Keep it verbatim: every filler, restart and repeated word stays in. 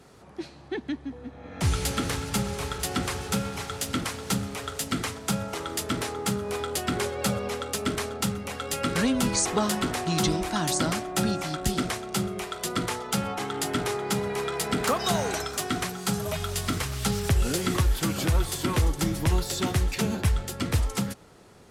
Remix by D J Farzad P D P. Come on. انگار تو جذابی واسم که